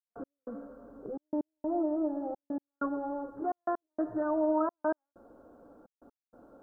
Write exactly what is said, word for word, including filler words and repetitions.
إنه كان توابا